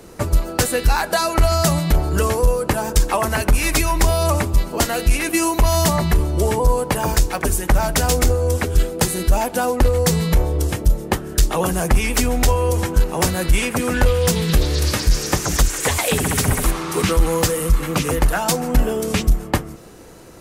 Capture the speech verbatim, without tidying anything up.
Say God down low, Lord, I wanna give you more, I wanna give you more water. I say God down low, say God down low. I wanna give you more, I wanna give you low. Hey, go down low, get down low.